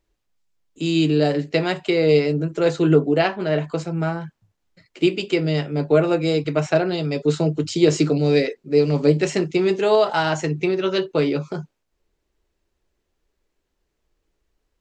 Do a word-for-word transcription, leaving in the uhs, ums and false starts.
Y la- el tema es que dentro de sus locuras, una de las cosas más creepy que me, me acuerdo que, que pasaron, eh, me puso un cuchillo así como de, de unos veinte centímetros a centímetros del cuello.